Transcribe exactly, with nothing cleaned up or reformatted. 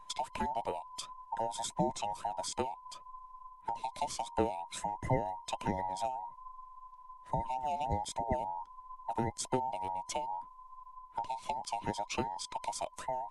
of Kinderbert goes a sporting through the state, and he kisses babes from poor to killing his own. For he really wants to win, without spending any tin, and he thinks he has a chance to kiss it through.